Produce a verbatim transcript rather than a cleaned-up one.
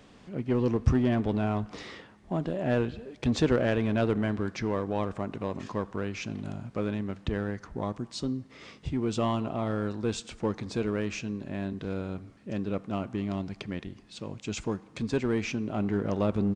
I'll give a little preamble now. I want to add, consider adding another member to our Waterfront Development Corporation uh, by the name of Derek Robertson. He was on our list for consideration and uh, ended up not being on the committee. So just for consideration under eleven